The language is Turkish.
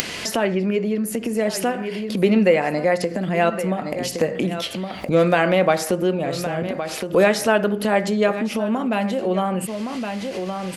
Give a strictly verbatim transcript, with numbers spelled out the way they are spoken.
yirmi yedi yirmi sekiz yaşlar ki benim de yani gerçekten hayatıma yani gerçekten işte ilk hayatıma yön vermeye başladığım yaşlarda. O yaşlarda bu tercihi yapmış olmam bence olağanüstü.